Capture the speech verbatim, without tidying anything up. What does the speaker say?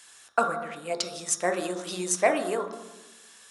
Oh, Henrietta, he is very ill, he is very ill.